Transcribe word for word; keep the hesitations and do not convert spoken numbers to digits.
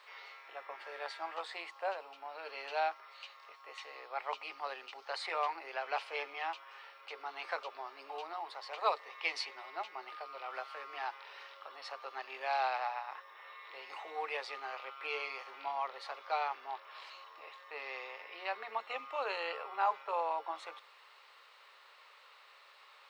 La Confederación Rosista, de algún modo, hereda este, ese barroquismo de la imputación y de la blasfemia que maneja como ninguno un sacerdote. ¿Quién sino, no? Manejando la blasfemia con esa tonalidad de injurias llena de repliegues, de humor, de sarcasmo, este, y al mismo tiempo de una autoconcepción